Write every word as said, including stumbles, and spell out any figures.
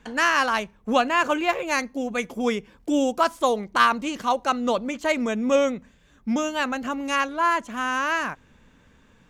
หน้าอะไรหัวหน้าเขาเรียกให้งานกูไปคุยกูก็ส่งตามที่เขากำหนดไม่ใช่เหมือนมึงมึงอ่ะมันทำงานล่าช้า